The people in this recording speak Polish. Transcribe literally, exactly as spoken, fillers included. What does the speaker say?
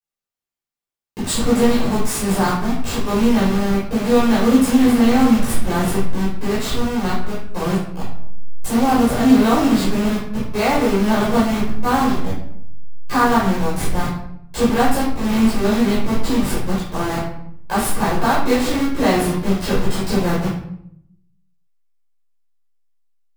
Przychodzenie pod sezamę przypomina mi ulubione urodziny znajomych z klasy pierwszą na Polsce. Cała rozanielona, żeby nie papiery i nalowanej twarzy. Hala miłosna. Przywraca w pamięci łożenie pocisy po szkole, a skarpa pierwszej imprezy pierwszej uczuciowej.